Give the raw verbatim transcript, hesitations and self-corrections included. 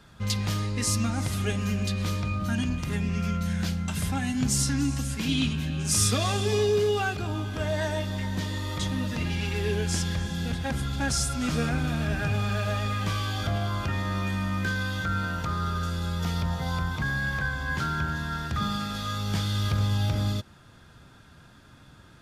Is my friend, and in him I find sympathy. And so I go back to the years that have passed me by.